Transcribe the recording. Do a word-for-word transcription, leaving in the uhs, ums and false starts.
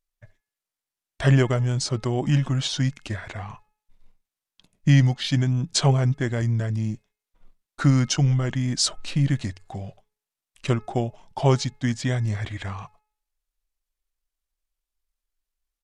달려가면서도 읽을 수 있게 하라. 이 묵시는 정한 때가 있나니 그 종말이 속히 이르겠고 결코 거짓되지 아니하리라.